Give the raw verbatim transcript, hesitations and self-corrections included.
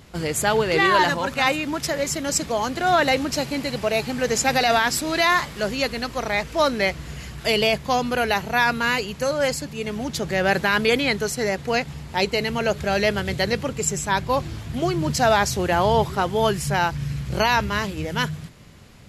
Desagüe debido claro, a las porque hojas. Hay muchas veces no se controla, hay mucha gente que por ejemplo te saca la basura los días que no corresponde, el escombro, las ramas y todo eso tiene mucho que ver también y entonces después ahí tenemos los problemas, ¿me entendés? Porque se sacó muy mucha basura, hoja, bolsa, ramas y demás.